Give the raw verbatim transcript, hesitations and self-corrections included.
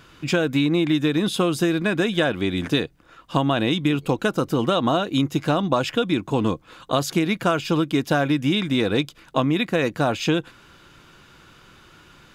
Dini liderin sözlerine de yer verildi. Hamaney bir tokat atıldı ama intikam başka bir konu. Askeri karşılık yeterli değil diyerek Amerika'ya karşı